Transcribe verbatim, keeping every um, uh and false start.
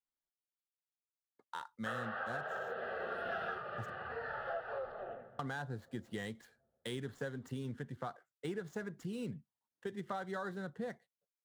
Ah, man, that's Mathis gets yanked. eight of seventeen, fifty-five. eight of seventeen, fifty-five yards and a pick.